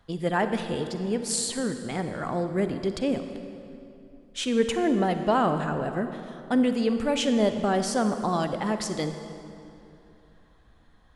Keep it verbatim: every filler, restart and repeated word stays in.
that I behaved in the absurd manner already detailed. She returned my bow, however, under the impression that by some odd accident